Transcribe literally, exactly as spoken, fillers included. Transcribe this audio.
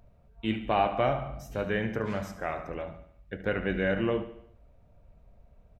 Il Papa sta dentro una scatola e per vederlo